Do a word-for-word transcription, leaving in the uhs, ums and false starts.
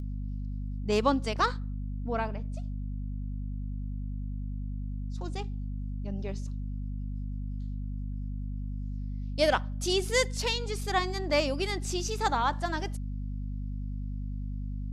네 번째가 뭐라 그랬지? 소재 연결성. 얘들아, these changes라 했는데 여기는 지시사 나왔잖아, 그치?